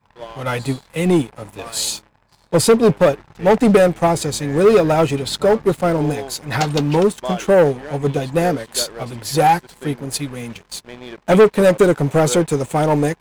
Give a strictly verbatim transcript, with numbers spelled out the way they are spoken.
would I do any of this? Well, simply put, multi-band processing really allows you to scope your final mix and have the most control over dynamics of exact frequency ranges. Ever connected a compressor to the final mix